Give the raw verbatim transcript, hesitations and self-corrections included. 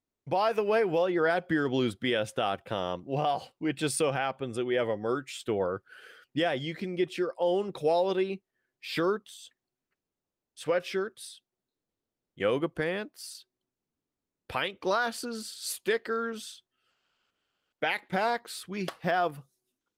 By the way, while you're at beer blues b s dot com, well, it just so happens that we have a merch store. Yeah, you can get your own quality shirts, sweatshirts, yoga pants, pint glasses, stickers, backpacks. We have